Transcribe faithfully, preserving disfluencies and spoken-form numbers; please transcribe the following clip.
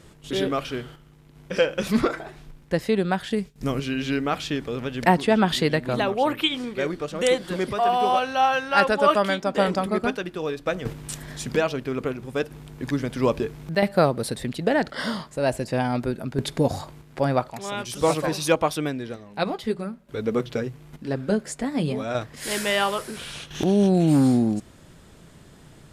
J'ai marché. T'as fait le marché? Non, j'ai, j'ai marché. Parce qu'en fait, j'ai ah, beaucoup, tu as marché, d'accord. La walking. Bah oui, parce que tous mes potes habitent au Roi. Oh là là. Attends, attends, en même temps, pas en même temps. Tous mes potes habitent au Roi d'Espagne. Super, j'habite à la plage du Prophète. Du coup, je viens toujours à pied. D'accord, bah ça te fait une petite balade. Oh, ça va, ça te fait un peu, un peu de sport pour les vacances. Ouais, du sport, j'en fais six heures par semaine déjà. Non. Ah bon, tu fais quoi? Bah de la boxe taille. La boxe taille? Ouais. Mais merde. Ouh.